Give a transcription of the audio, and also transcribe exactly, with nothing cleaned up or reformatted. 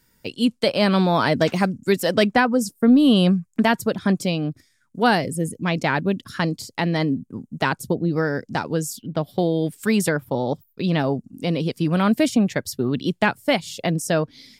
I eat the animal. I'd like have like that was for me. That's what hunting was. Is my dad would hunt, and then that's what we were. That was the whole freezer full, you know. And if he went on fishing trips, we would eat that fish. And so